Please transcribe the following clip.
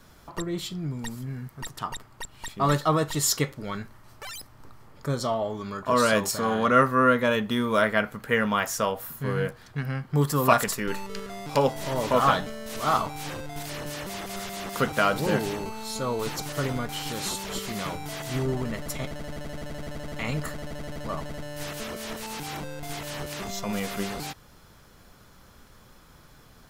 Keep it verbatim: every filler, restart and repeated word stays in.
Operation Moon at the top. I'll let, I'll let you skip one. Because all of them are just Alright, so, so whatever I gotta do, I gotta prepare myself for mm-hmm. Mm-hmm. Move to the fuckitude. left. Oh, oh God. Wow. Quick dodge Whoa. there. So it's pretty much just, you know, you and a tank. Tank? Well. So many freezes.